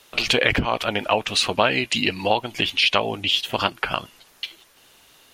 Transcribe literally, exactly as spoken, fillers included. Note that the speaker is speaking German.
Radelte Eckhart an den Autos vorbei, die im morgendlichen Stau nicht vorankamen.